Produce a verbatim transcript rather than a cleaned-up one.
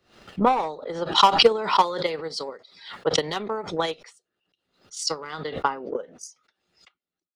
Mull is a popular holiday resort with a number of lakes surrounded by woods.